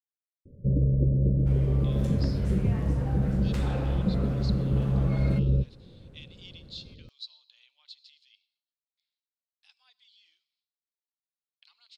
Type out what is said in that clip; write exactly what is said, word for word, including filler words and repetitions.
Cheetos all day and watching T V. That might be you, and I'm not